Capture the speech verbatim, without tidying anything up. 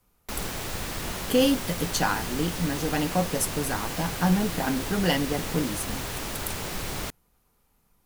Kate e Charlie, una giovane coppia sposata, hanno entrambi problemi di alcolismo.